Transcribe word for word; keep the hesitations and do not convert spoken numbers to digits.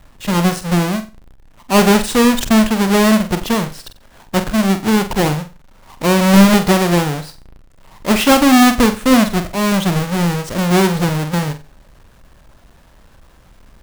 Shall this be? Are their souls turned to the land of the just, like the Iroquois, or many Delawares? Or shall they meet their friends with arms in their hands and wolves in their bed?